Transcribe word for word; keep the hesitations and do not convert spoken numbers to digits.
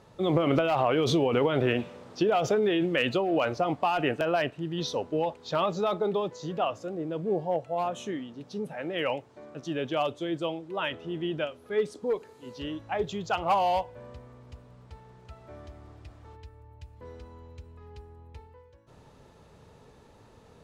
观众朋友们，大家好，又是我刘冠廷。极岛森林每周五晚上八点在 Line T V 首播。想要知道更多极岛森林的幕后花絮以及精彩内容，那记得就要追踪 Line T V 的 Facebook 以及 I G 账号哦。